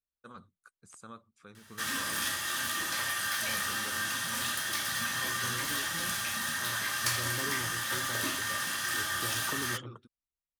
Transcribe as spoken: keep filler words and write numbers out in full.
السمك السمك فايدته جامدة أوي. اه الجمبري مفيد. اه الجمبري رخم. اه الجمبري ما فيهوش فايدة قد كده، بس يعني كله حلو. بيحبه.